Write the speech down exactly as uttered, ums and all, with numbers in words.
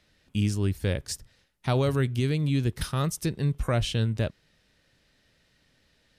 easily fixed. However, giving you the constant impression that